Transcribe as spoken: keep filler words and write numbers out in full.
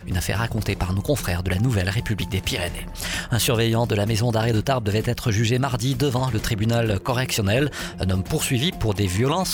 Une affaire racontée par nos confrères de la Nouvelle République des Pyrénées. Un surveillant de la maison d'arrêt de Tarbes devait être jugé mardi devant le tribunal correctionnel. Un homme poursuivi pour des violences